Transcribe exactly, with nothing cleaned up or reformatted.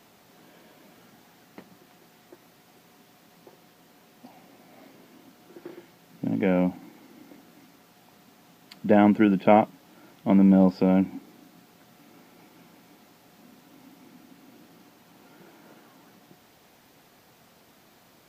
I'm going to go down through the top on the male side.